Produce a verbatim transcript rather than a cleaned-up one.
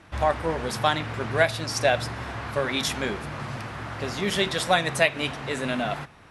Parkour was finding progression steps for each move, because usually just learning the technique isn't enough.